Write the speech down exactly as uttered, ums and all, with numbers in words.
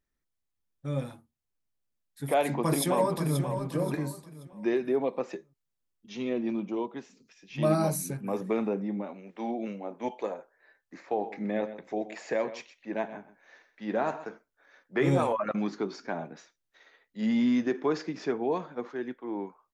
Ah, você, Cara, você encontrei passeou uma. ontem no, no Jokers? Dei, dei uma passeadinha ali no Jokers, assisti uma, Massa. umas bandas ali, uma, um du, uma dupla de folk, metal, folk Celtic pira, pirata, bem da Ah, hora a música dos caras. E depois que encerrou, eu fui ali pro,